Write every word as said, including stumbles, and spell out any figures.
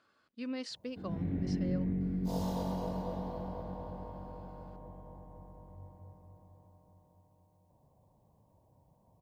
You may speak on, Miss Hale.